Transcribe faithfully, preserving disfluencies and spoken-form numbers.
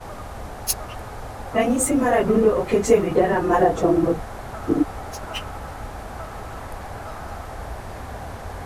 Ranyisi mar adundo oket e wi daram mar atong'go.